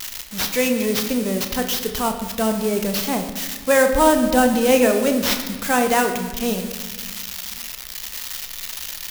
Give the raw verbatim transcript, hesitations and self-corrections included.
The stranger's fingers touched the top of Don Diego's head, whereupon Don Diego winced and cried out in pain.